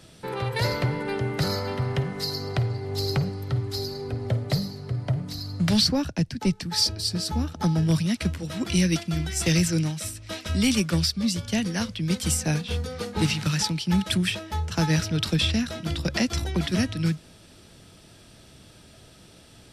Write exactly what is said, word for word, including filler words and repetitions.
Bonsoir à toutes et tous. Ce soir, un moment rien que pour vous et avec nous, c'est Résonance. L'élégance musicale, l'art du métissage. Les vibrations qui nous touchent, traversent notre chair, notre être, au-delà de nos